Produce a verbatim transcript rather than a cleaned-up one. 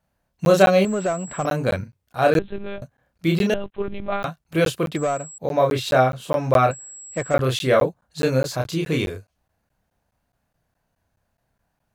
मोजाङै मोजां थानांगोन आरो जोङो बिदिनो पुर्निमा, बृहस्पतिबार, अमाबस्या, समबार, एकादशियाव जोङो साथि होयो।